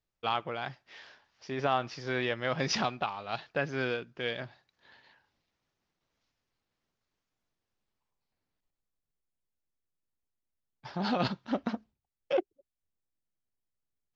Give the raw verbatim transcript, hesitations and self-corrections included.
拉过来。实际上其实也没有很想打了，但是对。